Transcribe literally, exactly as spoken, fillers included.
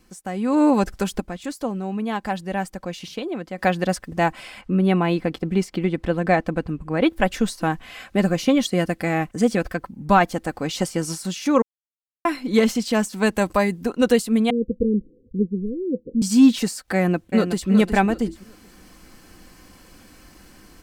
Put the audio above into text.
Стою, вот кто что почувствовал, но у меня каждый раз такое ощущение, вот я каждый раз, когда мне мои какие-то близкие люди предлагают об этом поговорить, про чувства, у меня такое ощущение, что я такая, знаете, вот как батя такой, сейчас я засучу, я сейчас в это пойду. Ну, то есть у меня это прям вызывает физическое, ну, ну то есть ну, мне то прям есть... это...